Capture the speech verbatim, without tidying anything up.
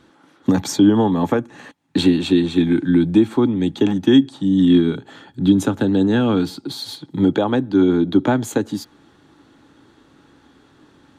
Absolument, mais en fait, j'ai, j'ai, j'ai le, le défaut de mes qualités qui, euh, d'une certaine manière, euh, me permettent de ne pas me satisfaire.